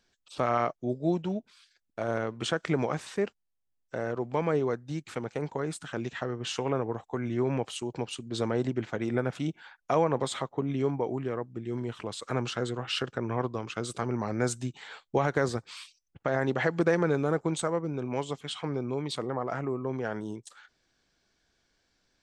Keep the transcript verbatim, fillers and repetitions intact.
فوجوده آه، بشكل مؤثر آه، ربما يوديك في مكان كويس تخليك حابب الشغل. انا بروح كل يوم مبسوط مبسوط بزمايلي بالفريق اللي انا فيه، او انا بصحى كل يوم بقول يا رب اليوم يخلص، انا مش عايز اروح الشركة النهاردة، مش عايز اتعامل مع الناس دي، وهكذا. فيعني بحب دايما ان انا اكون سبب ان الموظف يصحى من النوم يسلم على اهله ويقول لهم يعني